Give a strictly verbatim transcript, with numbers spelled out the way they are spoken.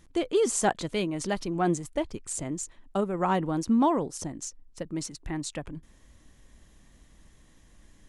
"There is such a thing as letting one's aesthetic sense override one's moral sense," said Missus Panstreppon.